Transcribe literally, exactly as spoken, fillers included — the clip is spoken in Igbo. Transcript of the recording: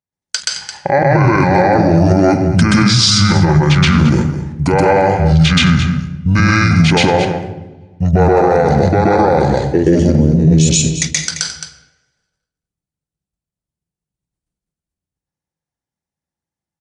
Amearo nke si na Naịjirịa gaa Niger na-enyocha mbara ala ọhụrụ ọsụsụ.